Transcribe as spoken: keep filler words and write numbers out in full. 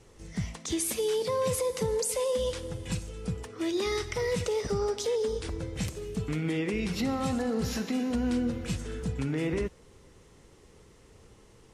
किसी रोज तुमसे मुलाकात होगी मेरी जान उस दिन मेरे